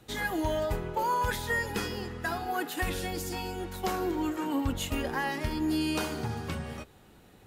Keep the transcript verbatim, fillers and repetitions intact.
是我不是你，但我却身心投入去爱你。